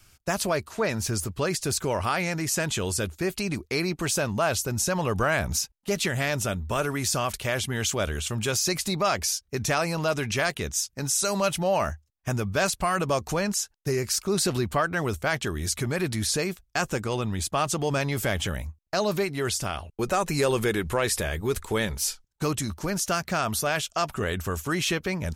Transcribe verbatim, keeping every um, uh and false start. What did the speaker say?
That's why Quince is the place to score high-end essentials at fifty to eighty percent less than similar brands. Get your hands on buttery soft cashmere sweaters from just sixty bucks, Italian leather jackets, and so much more. And the best part about Quince, they exclusively partner with factories committed to safe, ethical, and responsible manufacturing. Elevate your style without the elevated price tag with Quince. Go to quince.com slash upgrade for free shipping and